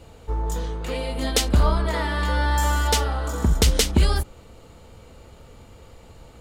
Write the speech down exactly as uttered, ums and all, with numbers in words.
We're gonna go now.